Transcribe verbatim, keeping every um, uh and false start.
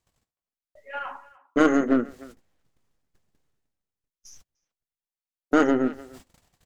हम्म हम्म हम्म हम्म हम्म हम्म, हम्म।